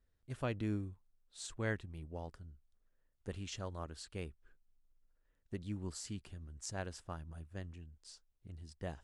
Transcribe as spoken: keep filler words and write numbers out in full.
If I do, swear to me, Walton, that he shall not escape, that you will seek him and satisfy my vengeance in his death.